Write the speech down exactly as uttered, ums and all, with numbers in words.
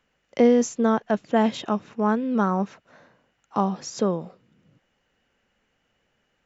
It is not a flash of one month or so.